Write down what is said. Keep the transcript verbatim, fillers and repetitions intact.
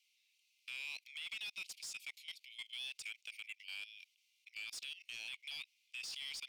Uh, maybe not that specific course, but we will attempt the one hundred mile milestone. Yeah. Like, not this year, sometime